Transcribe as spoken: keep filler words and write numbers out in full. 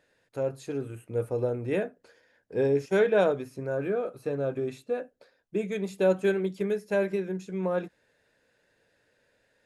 tartışırız üstüne falan diye. Eee, şöyle abi senaryo senaryo işte. Bir gün işte atıyorum ikimiz terk edilmiş bir malik